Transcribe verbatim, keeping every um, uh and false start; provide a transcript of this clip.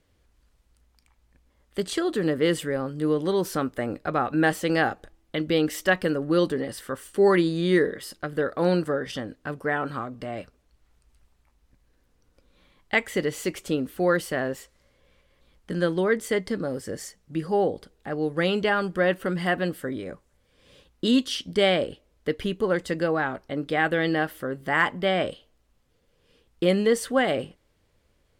The children of Israel knew a little something about messing up and being stuck in the wilderness for forty years of their own version of Groundhog Day. Exodus sixteen four says, "Then the Lord said to Moses, Behold, I will rain down bread from heaven for you. Each day the people are to go out and gather enough for that day. In this way